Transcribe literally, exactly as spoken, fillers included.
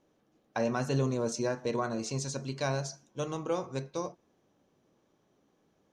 Además de la Universidad Peruana de Ciencias Aplicadas, lo nombró rector.